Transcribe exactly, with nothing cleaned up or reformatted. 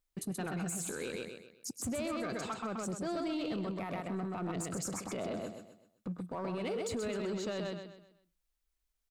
within our history. So today we're going to talk about disability and look at it from a feminist perspective. But before we get into it, Alicia,